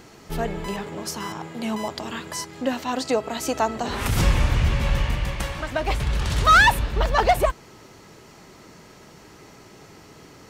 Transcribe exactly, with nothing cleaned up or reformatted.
Dava diagnosa pneumotoraks. Dava harus dioperasi, Tante. Mas Bagas! Mas! Mas Bagas ya!